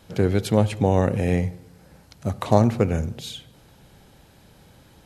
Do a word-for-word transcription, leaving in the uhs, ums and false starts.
It's much more a, a confidence